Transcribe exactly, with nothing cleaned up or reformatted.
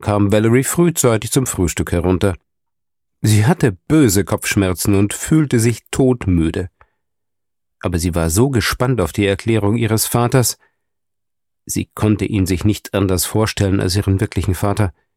kam Valerie frühzeitig zum Frühstück herunter. Sie hatte böse Kopfschmerzen und fühlte sich todmüde. Aber sie war so gespannt auf die Erklärung ihres Vaters. Sie konnte ihn sich nicht anders vorstellen als ihren wirklichen Vater,